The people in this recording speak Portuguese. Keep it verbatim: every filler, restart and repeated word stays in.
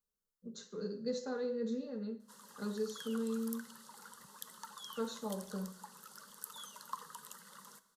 Desp- gastar a energia, né? Às vezes também faz falta.